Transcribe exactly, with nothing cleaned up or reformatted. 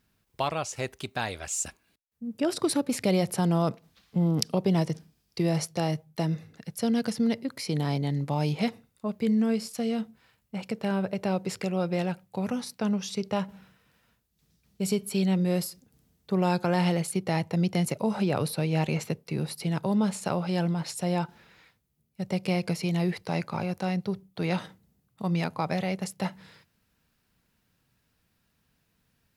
Paras hetki päivässä. Joskus opiskelijat sanoo mm, opinnäytetyöstä, että, että se on aika semmoinen yksinäinen vaihe opinnoissa ja ehkä tämä etäopiskelu on vielä korostanut sitä. Ja sitten siinä myös tullaan aika lähelle sitä, että miten se ohjaus on järjestetty just siinä omassa ohjelmassa ja, ja tekeekö siinä yhtä aikaa jotain tuttuja omia kavereita sitä